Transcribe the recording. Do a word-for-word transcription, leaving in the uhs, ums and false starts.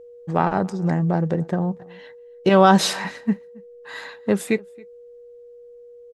vados, né, Bárbara? Então, eu acho, eu fico.